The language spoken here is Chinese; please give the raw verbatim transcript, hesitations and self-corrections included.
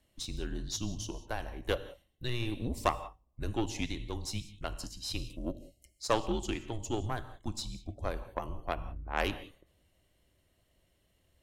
新的人事物所带来的，那无妨能够学点东西，让自己幸福。少多嘴，动作慢，不急不快，缓缓来。